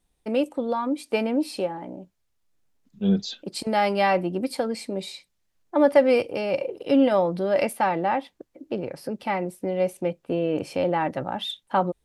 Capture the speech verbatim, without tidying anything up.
Demeyi kullanmış, denemiş yani. Evet. İçinden geldiği gibi çalışmış. Ama tabii e, ünlü olduğu eserler biliyorsun kendisini resmettiği şeyler de var. Tablo